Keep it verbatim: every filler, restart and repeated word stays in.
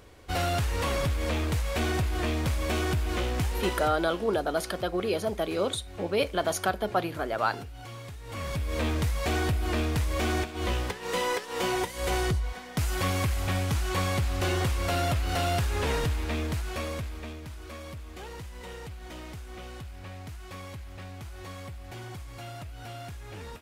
Fica en alguna de les categories anteriors o bé la descarta per irrellevant.